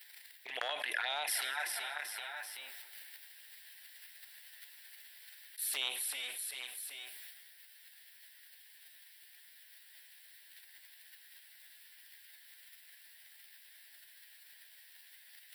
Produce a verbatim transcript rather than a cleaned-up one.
Mob? Ah, sim, ah, sim, ah, sim, ah, sim. Sim, sim, sim, sim.